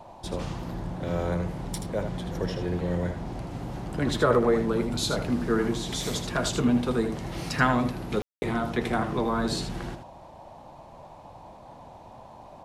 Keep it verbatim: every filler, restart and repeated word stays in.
So, uh, yeah, unfortunately didn't go our way. Things got away late in the second period. It's just a testament to the talent that they have to capitalize